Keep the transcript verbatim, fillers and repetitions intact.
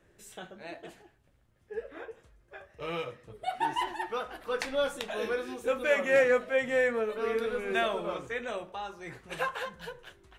É. Continua assim, pelo menos não sei. Eu peguei, eu peguei, mano. Não, não, você não, passa aí.